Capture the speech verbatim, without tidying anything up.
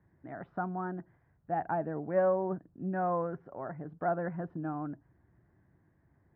They're someone that either Will knows or his brother has known.